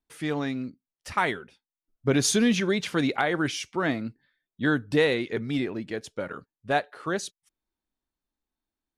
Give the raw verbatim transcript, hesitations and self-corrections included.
feeling tired. But as soon as you reach for the Irish Spring, your day immediately gets better. That crisp